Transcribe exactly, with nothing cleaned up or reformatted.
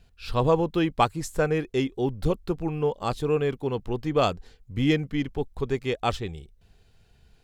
স্বভাবতই পাকিস্তানের এই ঔদ্ধত্যপূর্ণ আচরণের কোন প্রতিবাদ বিএনপির পক্ষ থেকে আসেনি